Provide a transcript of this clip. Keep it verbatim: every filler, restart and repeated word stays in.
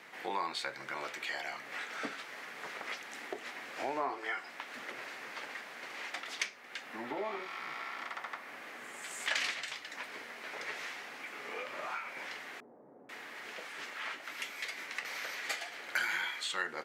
Hold on a second, I'm gonna let the cat out. Hold on now. Don't go on. Sorry about